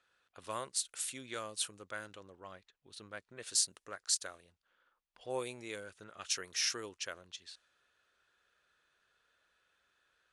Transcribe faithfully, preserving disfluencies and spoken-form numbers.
Advanced a few yards from the band on the right was a magnificent black stallion, pawing the earth and uttering shrill challenges.